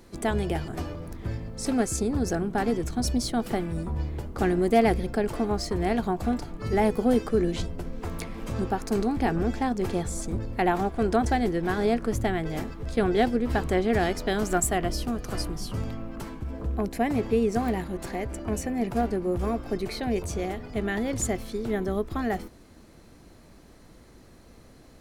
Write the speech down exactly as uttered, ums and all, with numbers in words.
du Tarn-et-Garonne. Ce mois-ci, nous allons parler de transmission en famille, quand le modèle agricole conventionnel rencontre l'agroécologie. Nous partons donc à Montclar-de-Quercy, à la rencontre d'Antoine et de Marielle Costamagna, qui ont bien voulu partager leur expérience d'installation et transmission. Antoine est paysan à la retraite, ancien éleveur de bovins en production laitière, et Marielle, sa fille, vient de reprendre la ferme.